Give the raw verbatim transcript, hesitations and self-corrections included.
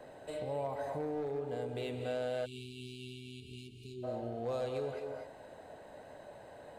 يفرحون بما آتوا